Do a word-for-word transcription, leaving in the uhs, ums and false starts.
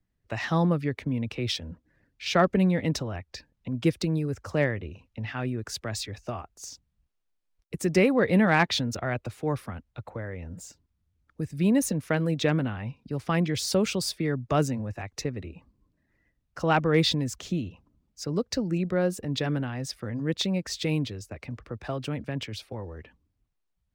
the helm of your communication, sharpening your intellect and gifting you with clarity in how you express your thoughts. It's a day where interactions are at the forefront, Aquarians. With Venus in friendly Gemini, you'll find your social sphere buzzing with activity. Collaboration is key, so look to Libras and Geminis for enriching exchanges that can propel joint ventures forward.